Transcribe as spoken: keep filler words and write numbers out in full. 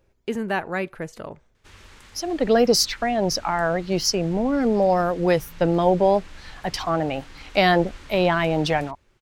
Isn't that right, Crystal? Some of the latest trends are you see more and more with the mobile autonomy and A I in general.